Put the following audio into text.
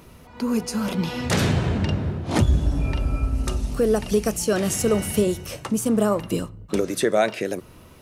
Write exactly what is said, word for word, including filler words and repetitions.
Due giorni. Quell'applicazione è solo un fake, mi sembra ovvio. Lo diceva anche la...